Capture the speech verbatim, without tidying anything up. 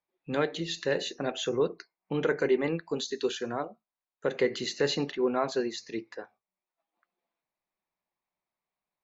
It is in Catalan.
No existeix en absolut un requeriment constitucional perquè existeixin tribunals de districte.